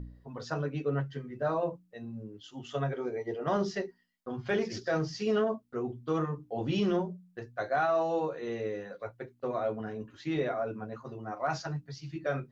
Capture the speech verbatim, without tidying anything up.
conversando aquí con nuestro invitado. En su zona creo que cayeron once. Don Félix sí. Cancino, productor ovino, destacado eh, respecto a una, inclusive al manejo de una raza en específica